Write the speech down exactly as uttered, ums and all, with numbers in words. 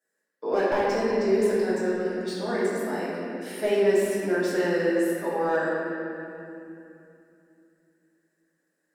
What I tend to do sometimes when I'm looking for stories is, like, famous nurses or